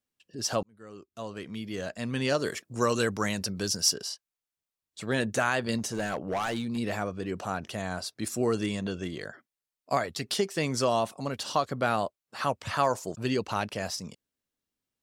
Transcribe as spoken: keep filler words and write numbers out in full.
has helped me grow Elevate Media and many others grow their brands and businesses. So we're going to dive into that, why you need to have a video podcast before the end of the year. All right, to kick things off, I'm going to talk about how powerful video podcasting is.